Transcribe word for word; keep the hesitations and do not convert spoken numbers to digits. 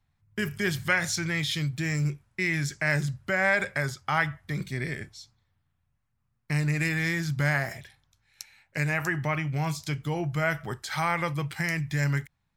if this vaccination thing is as bad as I think it is. And it, it is bad. And everybody wants to go back. We're tired of the pandemic.